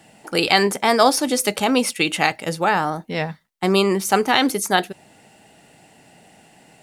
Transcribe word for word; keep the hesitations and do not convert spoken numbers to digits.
And and also just the chemistry check as well. Yeah. I mean, sometimes it's not